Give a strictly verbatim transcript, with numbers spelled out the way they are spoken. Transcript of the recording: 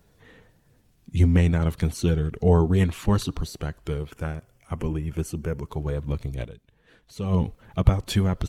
you may not have considered, or reinforce a perspective that I believe is a biblical way of looking at it. So about two episodes